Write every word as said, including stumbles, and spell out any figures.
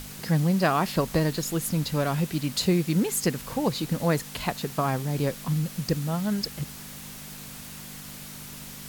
and Linda, I felt better just listening to it. I hope you did too. If you missed it, of course, you can always catch it via radio on demand at